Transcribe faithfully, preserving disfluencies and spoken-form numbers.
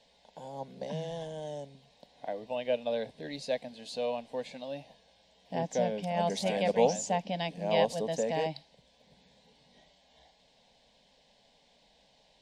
Oh, man. All right, we've only got another thirty seconds or so, unfortunately. That's okay. I'll take every second I can yeah, get with this guy. It.